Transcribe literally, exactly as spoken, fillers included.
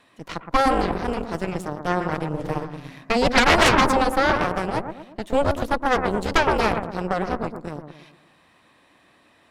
답변을 하는 과정에서 나온 말입니다. 이 발언을 가지면서 야당은 종북 주사파가 민주당이냐 이렇게 반발을 하고 있고요.